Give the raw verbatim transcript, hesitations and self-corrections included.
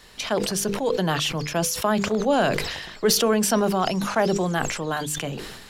help to support the National Trust's vital work, restoring some of our incredible natural landscape.